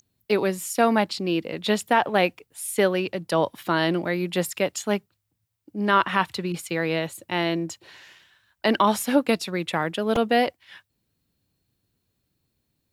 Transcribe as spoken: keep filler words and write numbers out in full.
it was so much needed. Just that like silly adult fun where you just get to like not have to be serious and and also get to recharge a little bit.